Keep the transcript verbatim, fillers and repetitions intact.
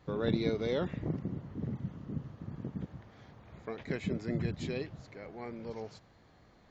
radio there. Front cushion's in good shape. It's got one little